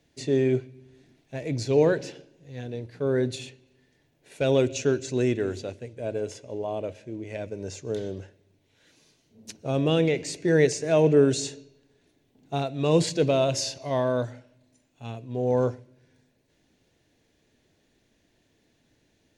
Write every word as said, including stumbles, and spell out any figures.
to uh, exhort and encourage fellow church leaders. I think that is a lot of who we have in this room. Among experienced elders, uh, most of us are uh, more